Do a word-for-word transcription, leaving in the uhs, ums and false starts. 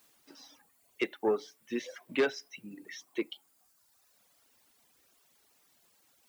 It was disgustingly sticky.